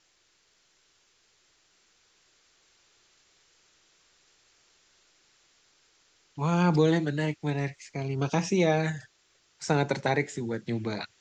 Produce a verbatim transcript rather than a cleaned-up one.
Wah, boleh, menarik, menarik sekali. Makasih ya. Sangat tertarik sih buat nyoba.